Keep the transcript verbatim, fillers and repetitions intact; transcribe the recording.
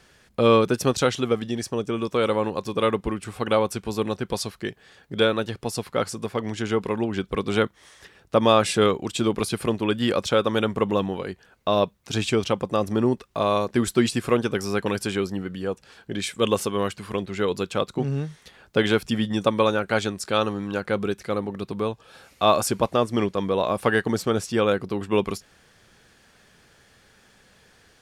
Uh, teď jsme třeba šli ve Vídni, jsme letěli do toho Jerevanu a to teda doporučuji fakt dávat si pozor na ty pasovky, kde na těch pasovkách se to fakt může že ho prodloužit, protože tam máš určitou prostě frontu lidí a třeba je tam jeden problémový a řeší ho třeba patnáct minut a ty už stojíš v té frontě, tak zase jako nechceš že ho z ní vybíhat, když vedle sebe máš tu frontu, že od začátku. Mm-hmm. Takže v té Vídni tam byla nějaká ženská, nevím, nějaká Britka nebo kdo to byl a asi patnáct minut tam byla a fakt jako my jsme nestíhali, jako to už bylo prostě